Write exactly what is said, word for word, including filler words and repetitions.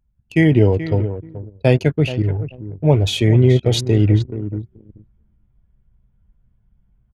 給料と退却費を主な収入としている。